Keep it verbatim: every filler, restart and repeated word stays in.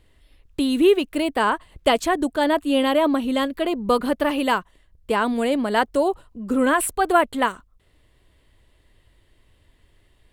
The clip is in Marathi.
टीव्ही विक्रेता त्याच्या दुकानात येणाऱ्या महिलांकडे बघत राहिला, त्यामुळे मला तो घृणास्पद वाटला.